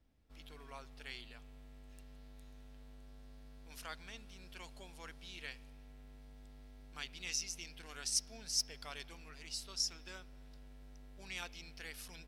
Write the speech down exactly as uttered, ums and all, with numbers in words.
Capitolul al treilea. Un fragment dintr-o convorbire, mai bine zis dintr-un răspuns pe care Domnul Hristos îl dă uneia dintre